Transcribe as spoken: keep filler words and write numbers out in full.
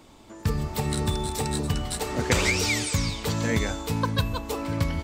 Okay. There you go.